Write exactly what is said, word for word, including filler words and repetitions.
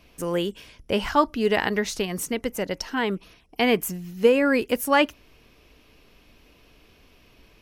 easily. They help you to understand snippets at a time. And it's very, it's like